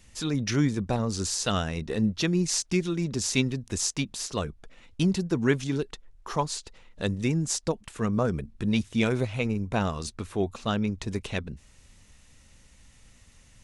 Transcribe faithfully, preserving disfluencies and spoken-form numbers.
Sully drew the boughs aside, and Jimmy steadily descended the steep slope, entered the rivulet, crossed, and then stopped for a moment beneath the overhanging boughs before climbing to the cabin.